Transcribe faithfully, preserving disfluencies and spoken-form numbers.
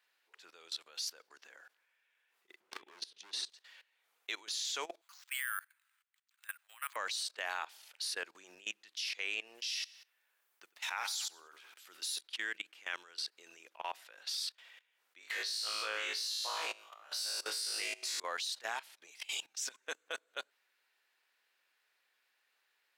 to those of us that were there. It, it was just, it was so clear that one of our staff said we need to change the password for the security cameras in the office because somebody is spying on us and listening to our staff meetings.